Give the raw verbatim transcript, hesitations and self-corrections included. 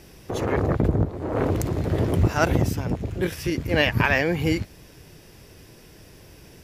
waxaad arkaysaan dhirtii inay caleemihii